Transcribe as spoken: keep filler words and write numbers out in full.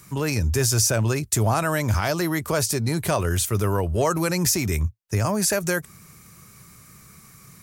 and disassembly to honoring highly requested new colors for their award-winning seating, they always have their